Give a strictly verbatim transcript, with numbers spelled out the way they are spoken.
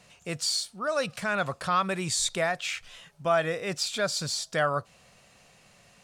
It's really kind of a comedy sketch, but it's just hysterical.